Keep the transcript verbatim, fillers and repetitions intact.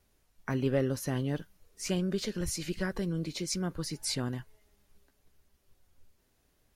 A livello senior si è invece classificata in undicesima posizione.